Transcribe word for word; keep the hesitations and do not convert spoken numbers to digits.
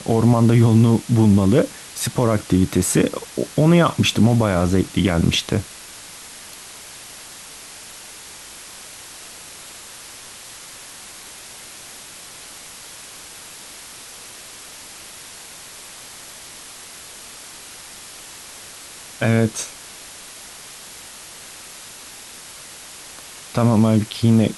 ormanda yolunu bulmalı spor aktivitesi. Onu yapmıştım. O bayağı zevkli gelmişti. Evet. Tamam abi, yine